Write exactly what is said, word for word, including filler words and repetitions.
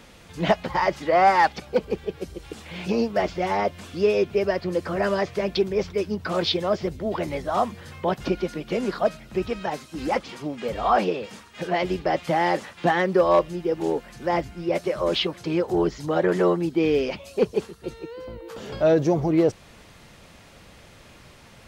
پس رفت. این وسط یه عده بتونه کارم هستن که مثل این کارشناس بوق نظام با تته پته میخواد بگه وضعیت رو به راهه، ولی بدتر بند آب میده و وضعیت آشفته عظما رو لو میده. جمهوری